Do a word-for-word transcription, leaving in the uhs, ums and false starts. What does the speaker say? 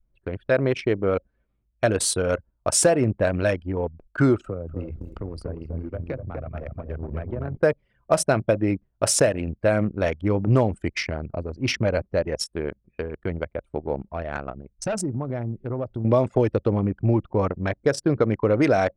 könyvterméséből először a szerintem legjobb külföldi prózai műveket, már amelyek magyarul megjelentek, aztán pedig a szerintem legjobb non-fiction, azaz ismeretterjesztő könyveket fogom ajánlani. Száz év magány rovatunkban folytatom, amit múltkor megkezdtünk, amikor a világ